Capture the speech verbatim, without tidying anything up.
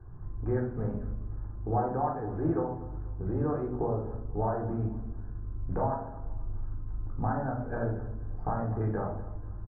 gives me y dot is zero, zero equals yb dot minus L sine theta